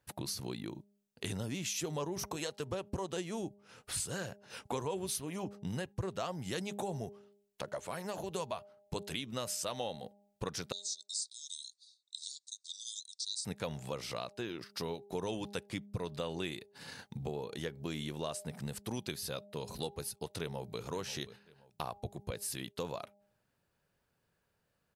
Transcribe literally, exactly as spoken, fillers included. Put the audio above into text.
свою. І навіщо, Марушко, я тебе продаю? Все, корову свою не продам я нікому. Така файна худоба, потрібна самому. Прочитавши історію, власникам вважати, що корову таки продали, бо якби її власник не втрутився, то хлопець отримав би гроші, а покупець свій товар.